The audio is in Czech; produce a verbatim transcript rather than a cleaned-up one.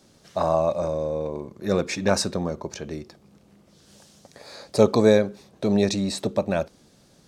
a je lepší, dá se tomu jako předejít. Celkově to měří sto patnáct